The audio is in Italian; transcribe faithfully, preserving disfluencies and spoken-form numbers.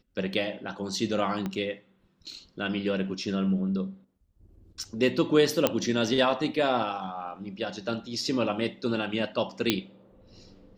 perché la considero anche la migliore cucina al mondo. Detto questo, la cucina asiatica mi piace tantissimo e la metto nella mia top tre.